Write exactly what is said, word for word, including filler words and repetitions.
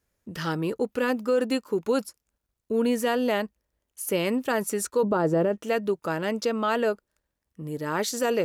धामी उपरांत गर्दी खूबच उणी जाल्ल्यान सॅन फ्रांसिस्को बाजारांतल्या दुकानांचे मालक निराश जाले.